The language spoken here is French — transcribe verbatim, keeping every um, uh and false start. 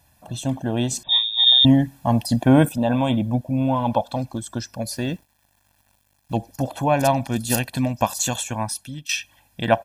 J'ai l'impression que le risque diminue un petit peu. Finalement, il est beaucoup moins important que ce que je pensais. Donc pour toi, là, on peut directement partir sur un speech et leur